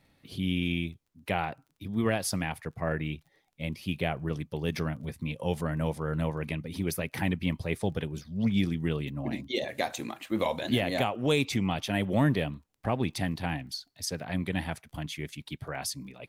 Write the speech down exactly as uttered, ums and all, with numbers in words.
he got, we were at some after party and he got really belligerent with me over and over and over again, but he was like kind of being playful, but it was really, really annoying. Yeah. It got too much. We've all been there. Yeah, yeah. It got way too much. And I warned him probably ten times. I said, I'm going to have to punch you if you keep harassing me like